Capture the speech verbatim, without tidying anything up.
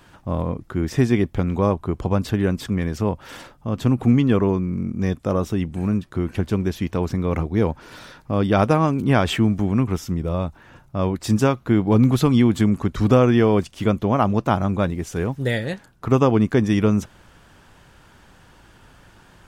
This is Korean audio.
어, 그 세제 개편과 그 법안 처리라는 측면에서 어, 저는 국민 여론에 따라서 이 부분은 그 결정될 수 있다고 생각을 하고요. 어, 야당이 아쉬운 부분은 그렇습니다. 어, 진작 그 원구성 이후 지금 그 두 달여 기간 동안 아무것도 안 한 거 아니겠어요? 네. 그러다 보니까 이제 이런